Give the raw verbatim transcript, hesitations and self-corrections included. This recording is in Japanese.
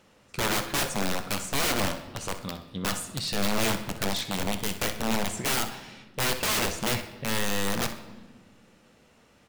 協力活動の活性が浅くなっています。一緒に楽しく見ていきたいと思いますが、えー、今日はですね、えーま